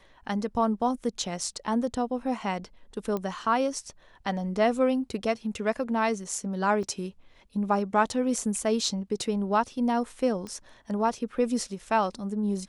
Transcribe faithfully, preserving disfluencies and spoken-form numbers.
and upon both the chest and the top of her head to feel the highest, and endeavoring to get him to recognize the similarity in vibratory sensation between what he now feels and what he previously felt on the music.